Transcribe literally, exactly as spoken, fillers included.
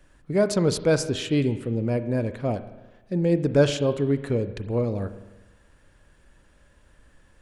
We got some asbestos sheeting from the magnetic hut and made the best shelter we could to boil our